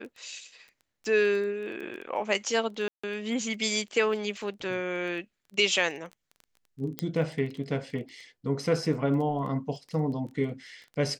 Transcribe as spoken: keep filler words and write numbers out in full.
de, on va dire, de visibilité au niveau de, des jeunes. Oui, tout à fait, tout à fait. Donc ça, c'est vraiment important. Donc, euh, parce